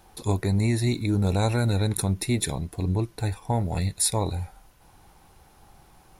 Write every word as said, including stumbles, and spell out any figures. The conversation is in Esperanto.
Organizi junularan renkontiĝon por multaj homoj sole.